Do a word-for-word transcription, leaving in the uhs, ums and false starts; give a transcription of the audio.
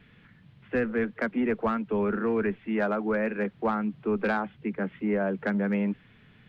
serve capire quanto orrore sia la guerra e quanto drastica sia il cambiamento